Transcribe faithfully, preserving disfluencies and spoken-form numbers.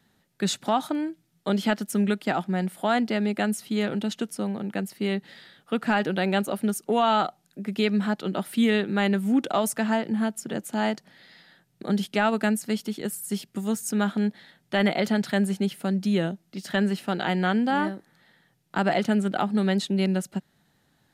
gesprochen. Und ich hatte zum Glück ja auch meinen Freund, der mir ganz viel Unterstützung und ganz viel Rückhalt und ein ganz offenes Ohr gegeben hat und auch viel meine Wut ausgehalten hat zu der Zeit. Und ich glaube, ganz wichtig ist, sich bewusst zu machen, deine Eltern trennen sich nicht von dir. Die trennen sich voneinander. Ja. Aber Eltern sind auch nur Menschen, denen das passiert.